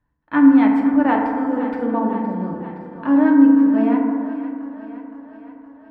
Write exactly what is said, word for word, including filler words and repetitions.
आंनि आथिंफोरा थोर थोर मावनो हमो आरो आंनि खुगाया